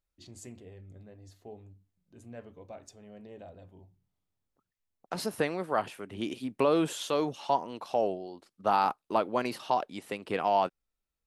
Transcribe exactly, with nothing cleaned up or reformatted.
can sink at him, and then his form has never got back to anywhere near that level. That's the thing with Rashford. He he blows so hot and cold that, like, when he's hot, you're thinking, oh,